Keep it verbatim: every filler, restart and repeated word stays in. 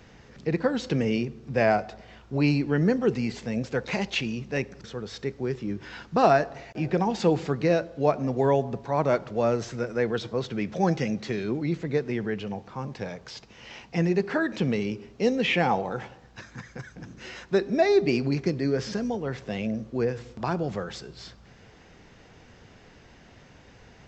It occurs to me that we remember these things. They're catchy. They sort of stick with you. But you can also forget what in the world the product was that they were supposed to be pointing to. You forget the original context. And it occurred to me in the shower that maybe we could do a similar thing with Bible verses.